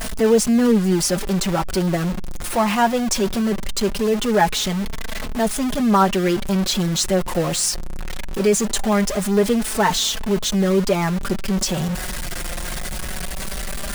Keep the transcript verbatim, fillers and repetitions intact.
there was no use of interrupting them, for having taken a particular direction, nothing can moderate and change their course. It is a torrent of living flesh which no dam could contain.